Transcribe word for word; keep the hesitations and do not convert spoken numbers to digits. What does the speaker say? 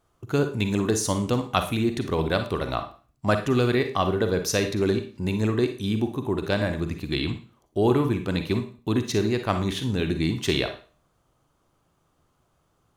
ക്ക് നിങ്ങളുടെ സ്വന്തം അഫിലിയേറ്റ് പ്രോഗ്രാം തുടങ്ങാം. മറ്റുള്ളവരെ അവരുടെ വെബ്സൈറ്റുകളിൽ നിങ്ങളുടെ ഇ ബുക്ക് കൊടുക്കാൻ അനുവദിക്കുകയും ഓരോ വിൽപ്പനയ്ക്കും ഒരു ചെറിയ കമ്മീഷൻ നേടുകയും ചെയ്യാം.